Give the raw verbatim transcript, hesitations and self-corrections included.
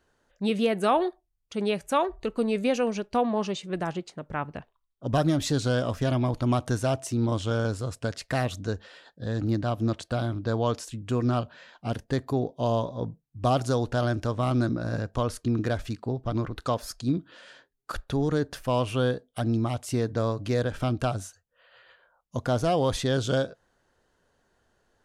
Nie wiedzą, czy nie chcą, tylko nie wierzą, że to może się wydarzyć naprawdę. Obawiam się, że ofiarą automatyzacji może zostać każdy. Niedawno czytałem w The Wall Street Journal artykuł o bardzo utalentowanym polskim grafiku, panu Rutkowskim, który tworzy animacje do gier fantasy. Okazało się, że